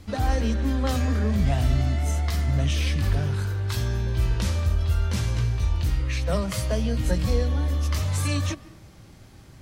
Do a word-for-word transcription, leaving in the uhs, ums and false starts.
дарит вам румянец на щеках. Что остается делать сейчас?